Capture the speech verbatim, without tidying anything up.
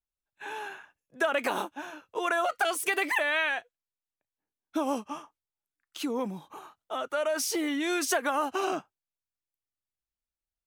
誰か俺を助けてくれ。あ、今日も新しい勇者が。